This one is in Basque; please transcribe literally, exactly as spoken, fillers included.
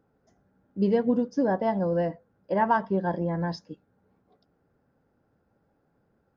Bidegurutze batean gaude, erabakigarria naski.